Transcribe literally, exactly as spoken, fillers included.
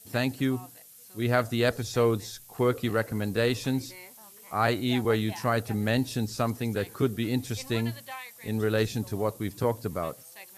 Thank you. We have the episode's quirky recommendations, that is where you try to mention something that could be interesting in relation to what we've talked about.